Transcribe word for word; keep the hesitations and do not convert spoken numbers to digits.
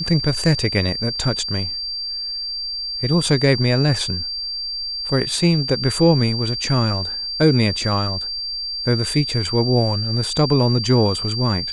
something pathetic in it that touched me. It also gave me a lesson, for it seemed that before me was a child, only a child, though the features were worn and the stubble on the jaws was white.